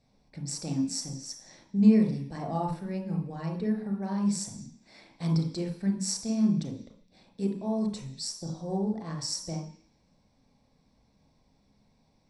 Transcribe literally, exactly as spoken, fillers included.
circumstances merely by offering a wider horizon and a different standard. It alters the whole aspect.